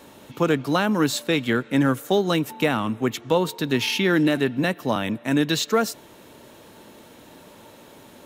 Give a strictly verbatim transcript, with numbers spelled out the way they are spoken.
put a glamorous figure in her full-length gown, which boasted a sheer netted neckline and a distressed